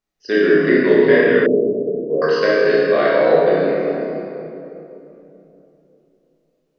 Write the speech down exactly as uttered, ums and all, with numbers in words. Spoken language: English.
Considered legal tender or accepted by all believers.